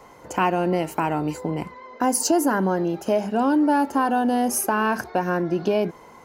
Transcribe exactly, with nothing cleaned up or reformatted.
ترانه فرا میخونه. از چه زمانی تهران و ترانه سخت به همدیگه